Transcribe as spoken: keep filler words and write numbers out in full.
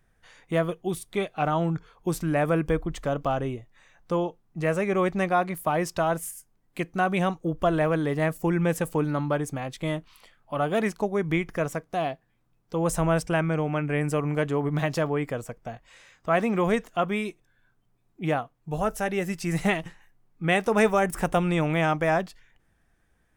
या फिर उसके अराउंड उस लेवल पे कुछ कर पा रही है। तो जैसा कि रोहित ने कहा कि फाइव स्टार्स कितना भी हम ऊपर लेवल ले जाएं, फुल में से फुल नंबर इस मैच के हैं, और अगर इसको कोई बीट कर सकता है तो वो समर स्लैम में रोमन रेंस और उनका जो भी मैच है वही कर सकता है। तो आई थिंक रोहित अभी या बहुत सारी ऐसी चीज़ें हैं, मैं तो भाई वर्ड्स ख़त्म नहीं होंगे यहाँ पे आज।